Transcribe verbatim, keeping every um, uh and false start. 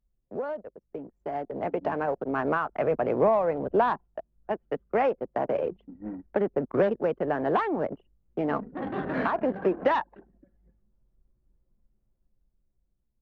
word that was being said, and every time I opened my mouth, everybody roaring with laughter. That's just great at that age. Mm-hmm. But it's a great way to learn a language, you know. I can speak Dutch.